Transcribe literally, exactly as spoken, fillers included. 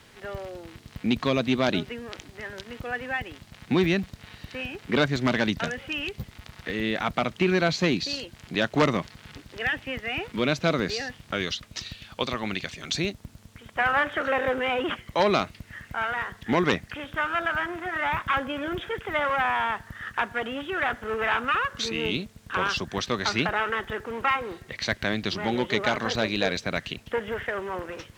Del... Nicola Di Bari. Del, del Nicola Di Bari. Muy bien. Sí. Gracias, Margarita. ¿A las seis? Eh, a partir de las seis. Sí. De acuerdo. Gracias, ¿eh? Buenas tardes. Adiós. Adiós. Otra comunicación, ¿sí? Cristóbal, soc la Remei. Hola. Hola. Molt bé. Cristóbal, abans de res, el dilluns que estareu a, a París hi haurà programa? Sí, por ah, supuesto que sí. El farà un altre company. Exactamente, supongo bueno, que Carlos Aguilar estarà aquí. Tots ho feu molt bé.